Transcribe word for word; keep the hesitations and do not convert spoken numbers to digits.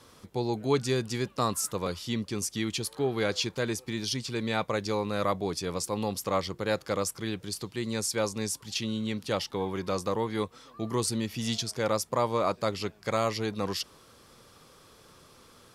Полугодие девятнадцатого. Химкинские участковые отчитались перед жителями о проделанной работе. В основном стражи порядка раскрыли преступления, связанные с причинением тяжкого вреда здоровью, угрозами физической расправы, а также кражи, нарушением.